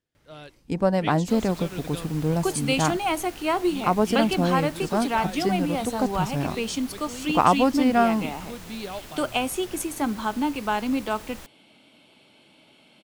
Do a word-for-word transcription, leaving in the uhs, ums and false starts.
이번에 만세력을 보고 조금 놀랐습니다. 아버지랑 저의 일주가 갑진으로 똑같아서요. 그리고 아버지랑